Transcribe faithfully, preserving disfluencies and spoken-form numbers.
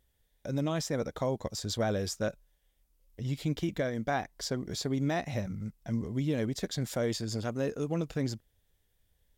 And the nice thing about the Colcotts as well is that you can keep going back. So so we met him and we, you know, we took some photos and stuff. One of the things